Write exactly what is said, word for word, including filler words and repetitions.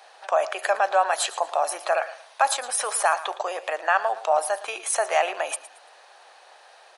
poetikama domaćih kompozitora, pa ćemo se u satu koji je pred nama upoznati sa delima